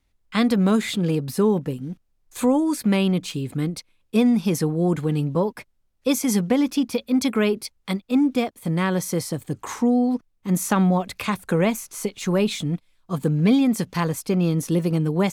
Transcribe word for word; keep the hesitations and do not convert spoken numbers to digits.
and emotionally absorbing, Thrall's main achievement in his award-winning book is his ability to integrate an in-depth analysis of the cruel and somewhat Kafkaesque situation of the millions of Palestinians living in the West